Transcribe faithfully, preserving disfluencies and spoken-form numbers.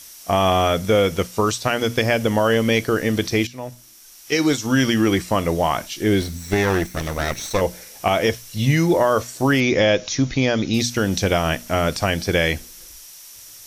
uh, the the first time that they had the Mario Maker Invitational. It was really, really fun to watch. It was very fun to watch. So uh, if you are free at two p.m. Eastern today, uh, time today,